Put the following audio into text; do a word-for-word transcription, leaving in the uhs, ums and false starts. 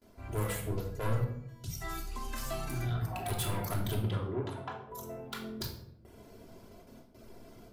dua puluh volt. Nah, kita colokkan terlebih dahulu.